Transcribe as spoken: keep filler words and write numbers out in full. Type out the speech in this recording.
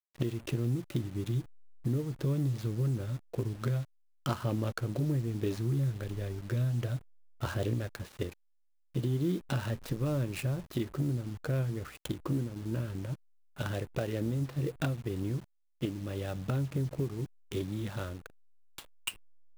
elegitoroniki ibiri n'obutonezi buna kuruga aha maka g'omwebembezi w'eihanga rya Uganda ahari nakasero riri aha kibanja ky'ikumi na mukaaga kuhika ikumi na munaana ahari Parliamentary Avenue enyuma ya banka enkuru ey'eihanga.